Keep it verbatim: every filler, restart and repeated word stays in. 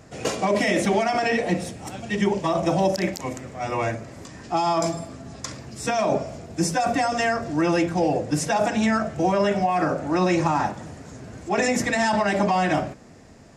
Okay, so what I'm going to do, it's, I'm going to do the whole thing, by the way. Um, so, the stuff down there, really cold. The stuff in here, boiling water, really hot. What do you think is going to happen when I combine them?